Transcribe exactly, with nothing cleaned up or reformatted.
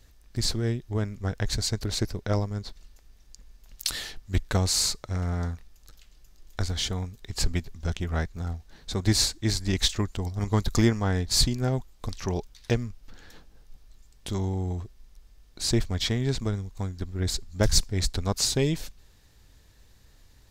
this way when my action-centricity element, because uh, as I've shown, it's a bit buggy right now. So this is the extrude tool. I'm going to clear my scene now, Control M to save my changes, but I'm going to press backspace to not save.